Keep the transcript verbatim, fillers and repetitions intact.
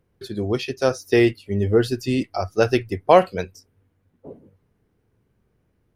to the Wichita State University Athletic Department.